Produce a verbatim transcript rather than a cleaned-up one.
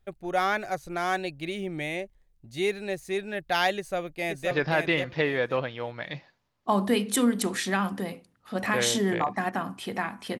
पुरान स्नान गृह में जीर्ण शीर्ण टाइल सबकेँ 而且他的电影配乐都很优美。哦，对，就是久石让，对，和他对是老对搭档，铁大铁